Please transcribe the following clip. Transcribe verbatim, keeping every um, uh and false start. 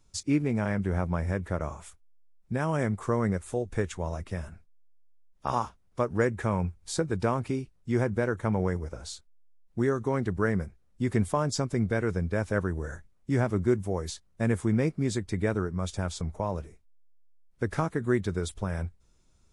This evening I am to have my head cut off. Now I am crowing at full pitch while I can. Ah, but Redcomb, said the donkey, you had better come away with us. We are going to Bremen, you can find something better than death everywhere, you have a good voice, and if we make music together it must have some quality. The cock agreed to this plan.